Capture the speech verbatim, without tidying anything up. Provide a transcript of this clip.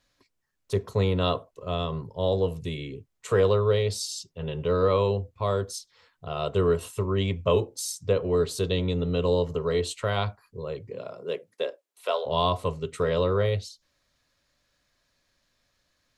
to clean up um, all of the trailer race and enduro parts. Uh, there were three boats that were sitting in the middle of the racetrack, like uh, that, that fell off of the trailer race.